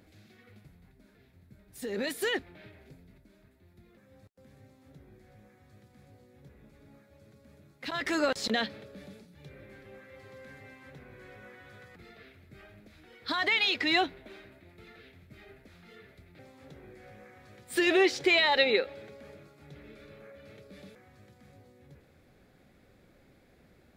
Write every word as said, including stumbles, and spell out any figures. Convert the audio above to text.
潰す。覚悟しな。派手に行くよ。潰してやるよ。